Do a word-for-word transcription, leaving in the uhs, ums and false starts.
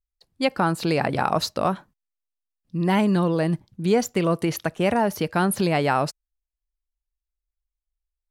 ja kansliajaostoa. Näin ollen Viestilotista keräys- ja kansliajaosto